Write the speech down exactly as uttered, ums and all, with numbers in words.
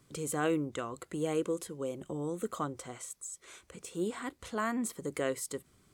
Would his own dog be able to win all the contests? But he had plans for the ghost of